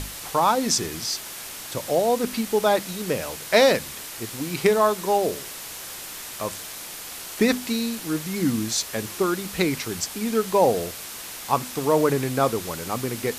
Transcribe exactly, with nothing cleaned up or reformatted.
prizes to all the people that emailed. And if we hit our goal of fifty reviews and thirty patrons, either goal, I'm throwing in another one, and I'm going to get